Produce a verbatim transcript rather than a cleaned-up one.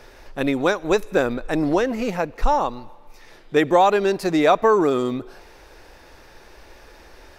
And he went with them, and when he had come, they brought him into the upper room